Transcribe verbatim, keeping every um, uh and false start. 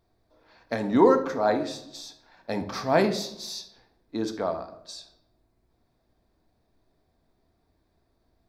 And you're Christ's, and Christ's is God's.